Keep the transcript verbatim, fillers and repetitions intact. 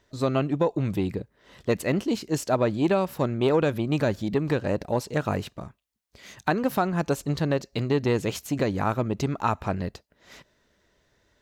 sondern über Umwege. Letztendlich ist aber jeder von mehr oder weniger jedem Gerät aus erreichbar. Angefangen hat das Internet Ende der sechziger Jahre mit dem ARPANET.